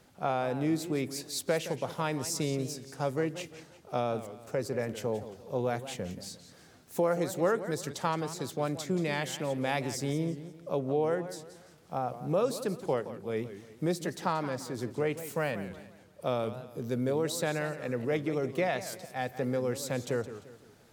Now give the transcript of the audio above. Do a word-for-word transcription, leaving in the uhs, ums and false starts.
Uh, Newsweek's special behind-the-scenes coverage of presidential elections. For his work, Mister Thomas has won two national magazine awards. Uh, most importantly, Mister Thomas is a great friend of the Miller Center and a regular guest at the Miller Center